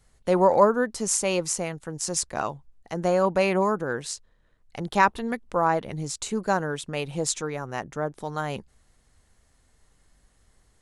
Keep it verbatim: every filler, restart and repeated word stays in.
They were ordered to save San Francisco, and they obeyed orders, and Captain McBride and his two gunners made history on that dreadful night.